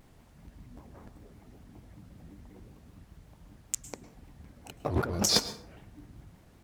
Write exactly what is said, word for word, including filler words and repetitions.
Oh Gott.